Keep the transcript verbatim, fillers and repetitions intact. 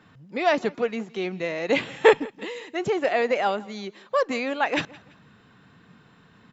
Maybe I should put this game there then then change to everything Elsie what do you like